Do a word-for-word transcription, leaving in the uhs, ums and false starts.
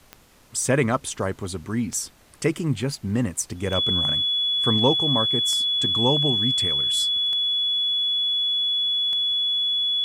Setting up Stripe was a breeze, taking just minutes to get up and running, from local markets to global retailers.